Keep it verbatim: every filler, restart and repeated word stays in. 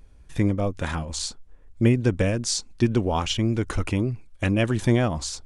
Thing about the house. Made the beds, did the washing, the cooking, and everything else.